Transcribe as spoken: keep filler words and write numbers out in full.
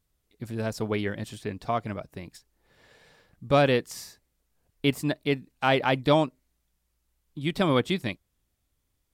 if that's the way you're interested in talking about things. But it's, it's, it, I, I don't, you tell me what you think.